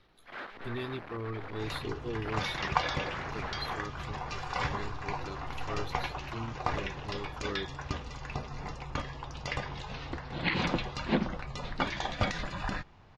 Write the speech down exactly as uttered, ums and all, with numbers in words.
Anani probably also oversaw the construction of many of the first steam locomotives.